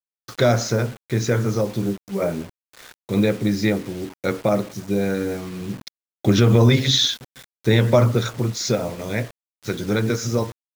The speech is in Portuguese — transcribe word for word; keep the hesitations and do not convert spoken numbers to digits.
de caça, que em certas alturas do ano, quando é, por exemplo, a parte da... com os javalis, tem a parte da reprodução, não é? Ou seja, durante essas alturas